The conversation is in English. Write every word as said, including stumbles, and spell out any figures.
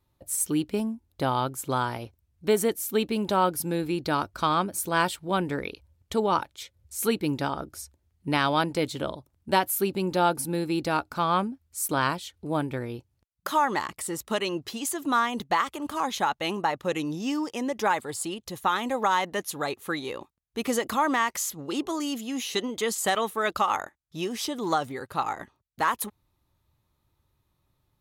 Sleeping Dogs Lie. Visit sleepingdogsmovie.com slash Wondery to watch Sleeping Dogs, now on digital. That's sleepingdogsmovie.com slash Wondery. CarMax is putting peace of mind back in car shopping by putting you in the driver's seat to find a ride that's right for you. Because at CarMax, we believe you shouldn't just settle for a car. You should love your car. That's